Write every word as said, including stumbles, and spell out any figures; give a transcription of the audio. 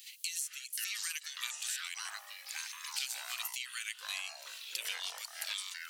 is the theoretical web designer doesn't want to theoretically develop uh,